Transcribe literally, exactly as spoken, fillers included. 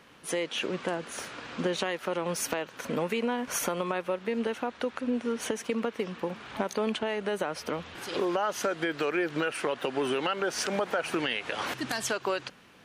Deci, uitați, deja e fără un sfert, nu vine, să nu mai vorbim de faptul când se schimbă timpul. Atunci e dezastru. Lasă de dorit mersul autobuzului, mai ales sâmbătă și duminică. Cât ați făcut?